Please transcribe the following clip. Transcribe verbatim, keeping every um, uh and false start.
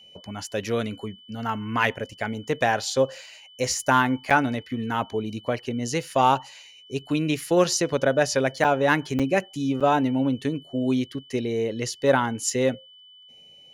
dopo una stagione in cui non ha mai praticamente perso, è stanca, non è più il Napoli di qualche mese fa, e quindi forse potrebbe essere la chiave anche negativa nel momento in cui tutte le, le speranze